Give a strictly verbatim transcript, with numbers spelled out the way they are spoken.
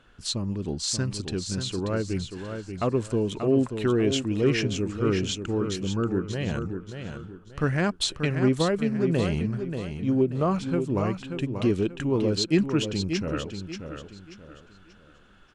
some little sensitiveness arising out of those old curious relations of hers towards the murdered man, perhaps in reviving the name you would not have liked to give it to a less interesting child.